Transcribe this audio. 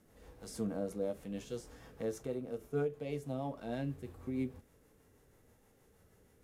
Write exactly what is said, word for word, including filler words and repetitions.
as soon as Leia finishes. He's getting a third base now, and the creep